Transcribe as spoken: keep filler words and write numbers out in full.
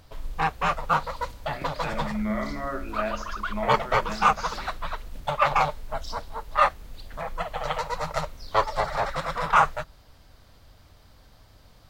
And the murmur lasted longer than the sing.